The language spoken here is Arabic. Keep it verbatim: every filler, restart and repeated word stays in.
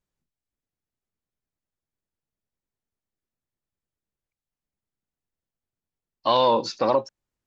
اه استغربت